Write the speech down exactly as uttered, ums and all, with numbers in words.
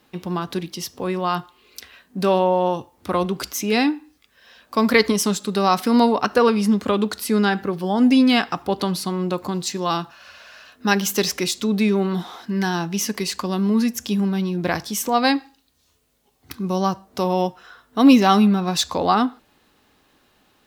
po maturite spojila do produkcie. Konkrétne som študovala filmovú a televíznu produkciu najprv v Londýne a potom som dokončila magisterské štúdium na Vysokej škole muzických umení v Bratislave. Bola to veľmi zaujímavá škola.